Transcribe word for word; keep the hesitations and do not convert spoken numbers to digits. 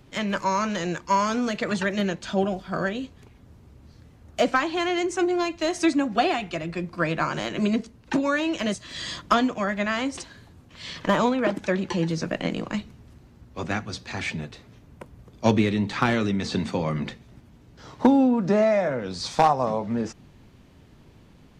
and on and on like it was written in a total hurry. If I handed in something like this, there's no way I'd get a good grade on it. I mean, it's boring and it's unorganized. And I only read thirty pages of it anyway. Well, that was passionate, albeit entirely misinformed. Who dares follow Miss...